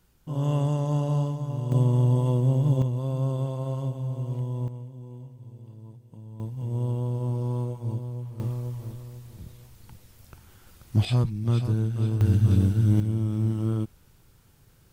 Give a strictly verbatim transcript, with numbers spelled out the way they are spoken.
محمد